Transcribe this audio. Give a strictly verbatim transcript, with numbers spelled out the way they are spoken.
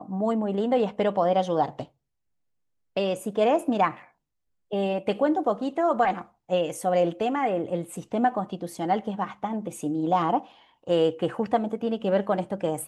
muy, muy lindo y espero poder ayudarte. Eh, si querés, mira, eh, te cuento un poquito, bueno, eh, sobre el tema del el sistema constitucional que es bastante similar, eh, que justamente tiene que ver con esto que decís.